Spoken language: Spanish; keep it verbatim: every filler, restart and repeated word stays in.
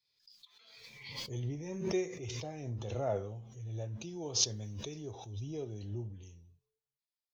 El vidente está enterrado en el antiguo cementerio judío de Lublin.